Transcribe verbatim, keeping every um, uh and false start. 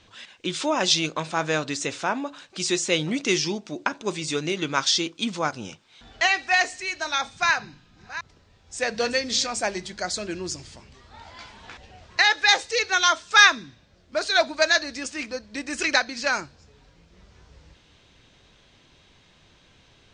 Il faut agir en faveur de ces femmes qui se saignent nuit et jour pour approvisionner le marché ivoirien. Investir dans la femme, c'est donner une chance à l'éducation de nos enfants. Investir dans la femme, monsieur le gouverneur du district, du district d'Abidjan,